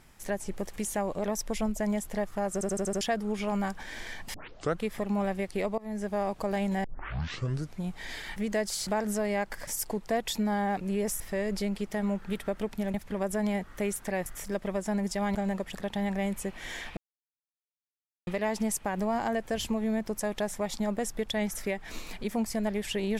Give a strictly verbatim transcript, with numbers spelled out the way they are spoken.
administracji podpisał rozporządzenie strefa, przedłużona w takiej formule, w jakiej obowiązywało kolejne dni. Widać bardzo, jak skuteczne jest dzięki temu liczba prób nie wprowadzenie tej strefy dla prowadzonych działań legalnego przekraczania granicy wyraźnie spadła, ale też mówimy tu cały czas właśnie o bezpieczeństwie i funkcjonariuszy, i